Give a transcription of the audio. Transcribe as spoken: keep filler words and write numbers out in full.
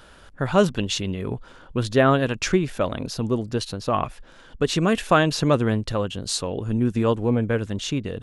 Her husband, she knew, was down at a tree felling some little distance off, but she might find some other intelligent soul who knew the old woman better than she did.